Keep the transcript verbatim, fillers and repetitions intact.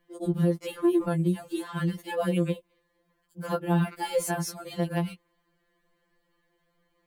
ابھرتی ہوئی منڈیوں کی حالت کے بارے میں گھبراہٹ کا احساس ہونے لگا ہے۔